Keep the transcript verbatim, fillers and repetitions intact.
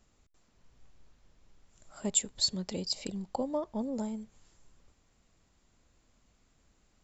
хочу посмотреть фильм кома онлайн